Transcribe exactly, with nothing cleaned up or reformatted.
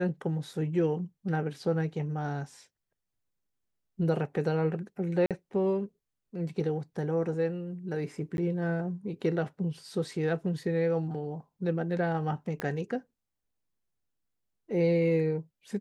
como soy yo, una persona que es más de respetar al, al resto, y que le gusta el orden, la disciplina y que la fun- sociedad funcione como de manera más mecánica. Eh,